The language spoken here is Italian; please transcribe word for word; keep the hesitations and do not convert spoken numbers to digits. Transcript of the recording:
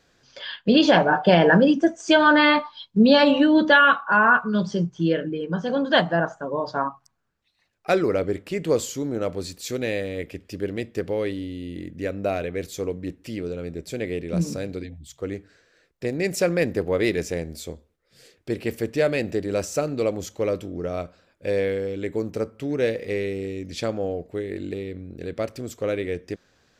Mi diceva che la meditazione mi aiuta a non sentirli, ma secondo te è vera sta cosa? Allora, perché tu assumi una posizione che ti permette poi di andare verso l'obiettivo della meditazione, che è il Mm. rilassamento dei muscoli, tendenzialmente può avere senso, perché effettivamente rilassando la muscolatura, eh, le contratture e diciamo quelle, le parti muscolari che ti